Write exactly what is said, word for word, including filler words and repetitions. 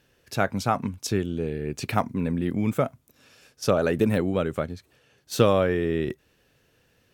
tager den sammen til, øh, til kampen, nemlig ugen før. Så, eller i den her uge var det jo faktisk. Så... Øh,